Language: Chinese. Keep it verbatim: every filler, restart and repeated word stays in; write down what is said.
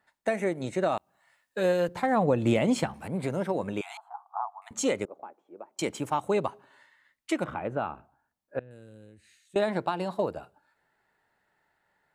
但是你知道，呃，他让我联想吧，你只能说我们联想啊，我们借这个话题吧，借题发挥吧。这个孩子啊，呃，虽然是八零后的。